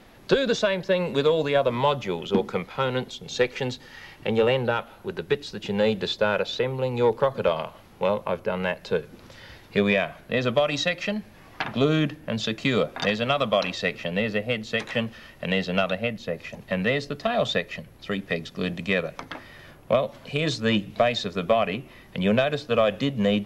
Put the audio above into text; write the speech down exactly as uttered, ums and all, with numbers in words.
Do the same thing with all the other modules or components and sections, and you'll end up with the bits that you need to start assembling your crocodile. Well, I've done that too. Here we are. There's a body section, glued and secure. There's another body section, there's a head section, and there's another head section. And there's the tail section, three pegs glued together. Well, here's the base of the body, and you'll notice that I did need